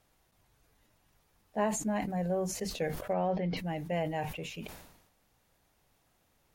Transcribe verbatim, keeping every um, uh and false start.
Last night my little sister crawled into my bed after she'd